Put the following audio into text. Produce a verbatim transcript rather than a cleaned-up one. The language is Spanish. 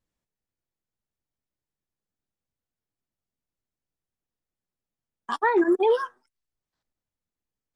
Ah, no neva.